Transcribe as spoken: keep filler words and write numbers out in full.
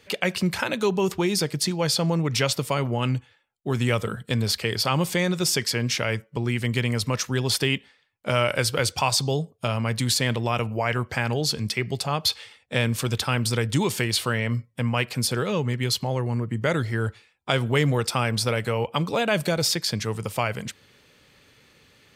I can kind of go both ways. I could see why someone would justify one or the other in this case. I'm a fan of the six inch. I believe in getting as much real estate uh, as, as possible. Um, I do sand a lot of wider panels and tabletops. And for the times that I do a face frame and might consider, oh, maybe a smaller one would be better here, I have way more times that I go, I'm glad I've got a six inch over the five inch.